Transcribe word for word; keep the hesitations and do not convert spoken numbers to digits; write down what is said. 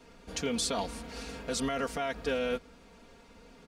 to himself. As a matter of fact, uh,